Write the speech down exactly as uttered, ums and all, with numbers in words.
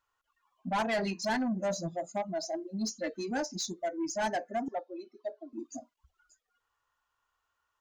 Va realitzar nombroses reformes administratives i supervisà de prop la política pública.